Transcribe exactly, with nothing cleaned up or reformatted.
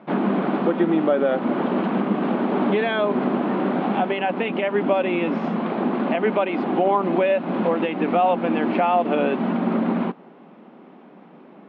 What do you mean by that? You know, I mean, I think everybody is, everybody's born with, or they develop in their childhood